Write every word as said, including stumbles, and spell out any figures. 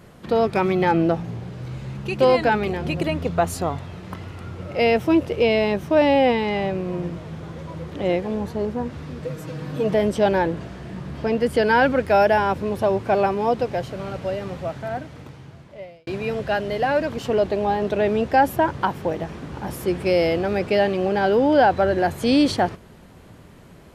Todo caminando. ¿Qué todo creen, caminando. ¿Qué, ¿Qué creen que pasó? Eh, fue, eh, fue eh, ¿cómo se dice? Intencional. Intencional. Fue intencional porque ahora fuimos a buscar la moto, que ayer no la podíamos bajar. Eh, y vi un candelabro que yo lo tengo adentro de mi casa, afuera. Así que no me queda ninguna duda, aparte de las sillas.